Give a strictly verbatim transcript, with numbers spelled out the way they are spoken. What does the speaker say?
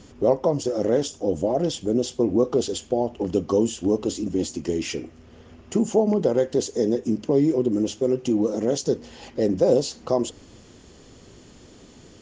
welcomes the arrest of various municipal workers as part of the ghost workers investigation. Two former directors and an employee of the municipality were arrested, and this comes